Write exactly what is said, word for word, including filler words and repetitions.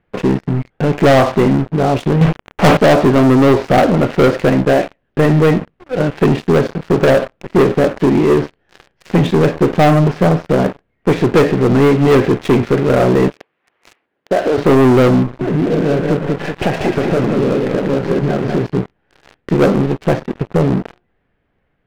uh, glassed in largely. I started on the north site when I first came back, then went uh, finished the rest of, for about, yeah, about two years, finished the rest of the time on the south side, which was better for me, nearer to Chingford where I live. That was all um, uh, plastic for permanent work, that was analysis of development of plastic for permanent.